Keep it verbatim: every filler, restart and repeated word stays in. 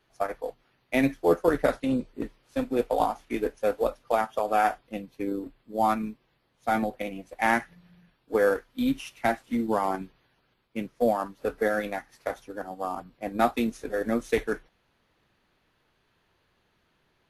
cycle. And exploratory testing is simply a philosophy that says let's collapse all that into one simultaneous act where each test you run informs the very next test you're going to run, and nothing, there are no sacred